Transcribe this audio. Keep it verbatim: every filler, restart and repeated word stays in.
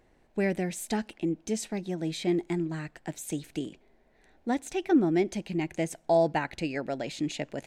where they're stuck in dysregulation and lack of safety. Let's take a moment to connect this all back to your relationship with